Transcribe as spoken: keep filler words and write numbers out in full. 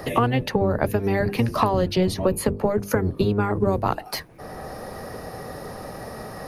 on a tour of American colleges with support from Ema Robot.